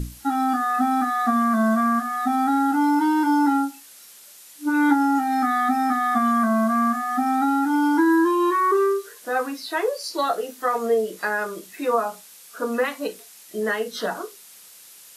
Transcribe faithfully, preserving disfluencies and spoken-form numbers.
So we've changed slightly from the um, pure chromatic nature